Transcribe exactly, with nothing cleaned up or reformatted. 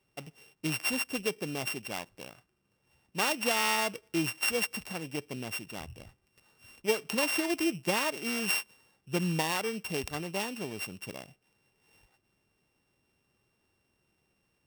is just to get the message out there. My job is just to kind of get the message out there. Well, can I share with you, that is the modern take on evangelism today.